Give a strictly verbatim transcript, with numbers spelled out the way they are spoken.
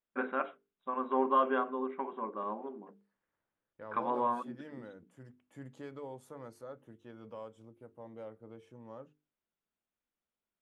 eser. Sonra Zor Dağ bir anda olur, çok Zor Dağ, anladın mı? Ya Kapalı valla bir şey alanı. diyeyim mi? Türk, Türkiye'de olsa mesela Türkiye'de dağcılık yapan bir arkadaşım var.